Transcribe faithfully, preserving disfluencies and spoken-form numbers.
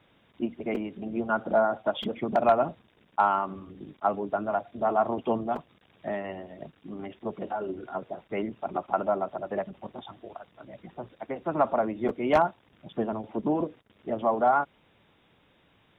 i sí que hi tingui una altra estació soterrada um, al voltant de la, de la rotonda eh, més propera al, al castell per la part de la carretera que porta a Sant Cugat. Aquesta, aquesta és la previsió que hi ha. Després, en un futur, ja es veurà